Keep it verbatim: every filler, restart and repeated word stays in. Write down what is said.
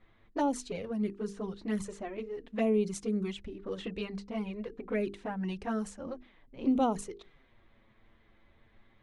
Last year, when it was thought necessary that very distinguished people should be entertained at the great family castle in Barset,